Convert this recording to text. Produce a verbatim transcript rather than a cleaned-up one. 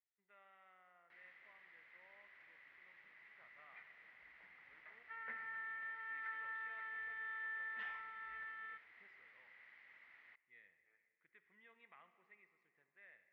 판단에 포함돼서 주로 부끄러운 투자가 결국 스위스 러시아 평가전 이전까지 소문을 못했어요. 예, 그때 분명히 마음고생이 있었을 텐데